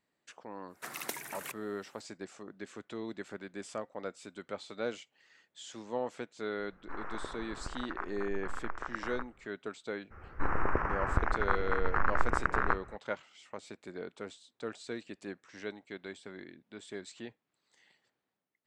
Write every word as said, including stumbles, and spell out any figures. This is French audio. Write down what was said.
Je crois, un peu, je crois que c'est des, pho- des photos ou des fois des dessins qu'on a de ces deux personnages. Souvent, en fait, euh, Do- Dostoïevski est fait plus jeune que Tolstoï. Mais en fait, euh, mais en fait, c'était le contraire. Je crois que c'était euh, Tol- Tolstoï qui était plus jeune que Dostoï- Dostoïevski.